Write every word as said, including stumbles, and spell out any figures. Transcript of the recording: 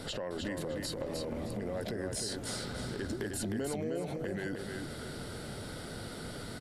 stronger defense. Um, you know, I think it's it, it's minimal and it.